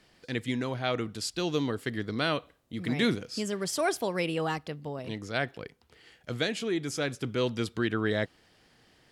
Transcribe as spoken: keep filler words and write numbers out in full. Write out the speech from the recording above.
And if you know how to distill them or figure them out, you can right. do this. He's a resourceful radioactive boy. Exactly. Eventually, he decides to build this breeder reactor.